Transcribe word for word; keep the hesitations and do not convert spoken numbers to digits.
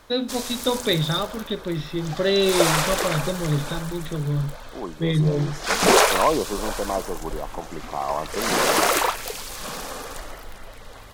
Es un poquito pesado porque pues siempre esos aparatos molestan mucho, weón. Uy, pero... sí, no, y eso es un tema de seguridad complicado. Antes